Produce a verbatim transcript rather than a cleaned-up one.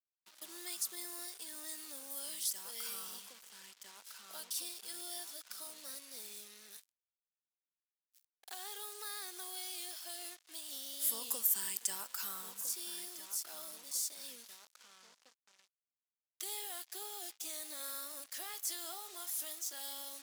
What makes me want you in the worst way? Why can't you ever call my name? I don't mind the way you hurt me. Vocalfy dot com. To you it's all the same. There I go again, I'll cry to all my friends out.